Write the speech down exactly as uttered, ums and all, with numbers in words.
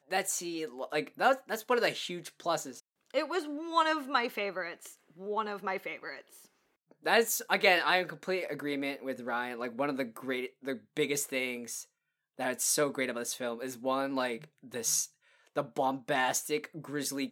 That's see, like that. That's one of the huge pluses. It was one of my favorites. One of my favorites. That's again, I'm in complete agreement with Ryan. Like one of the great, the biggest things that's so great about this film is one like this, the bombastic, grisly